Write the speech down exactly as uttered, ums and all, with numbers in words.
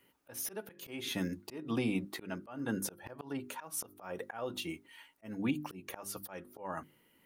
Acidification did lead to an abundance of heavily calcified algae and weakly calcified forum.